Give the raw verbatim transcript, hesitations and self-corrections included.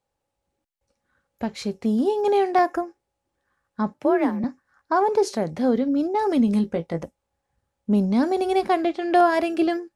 പക്ഷെ തീ എങ്ങനെ ഉണ്ടാക്കും? അപ്പോഴാണ് അവന്റെ ശ്രദ്ധ ഒരു മിന്നാമിനുങ്ങിൽ പെട്ടത്. മിന്നാമിനുങ്ങിനെ കണ്ടിട്ടുണ്ടോ ആരെങ്കിലും?